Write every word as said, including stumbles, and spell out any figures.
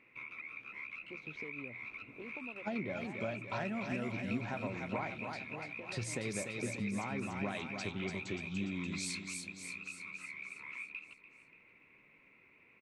I know, but I don't know that you have a right to say that it's my right to be able to use